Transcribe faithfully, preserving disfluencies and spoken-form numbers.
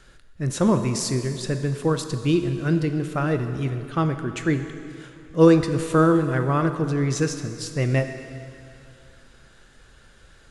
And some of these suitors had been forced to beat an undignified and even comic retreat, owing to the firm and ironical resistance they met